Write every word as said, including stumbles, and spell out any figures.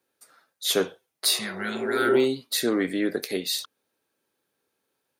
certiorari to review the case.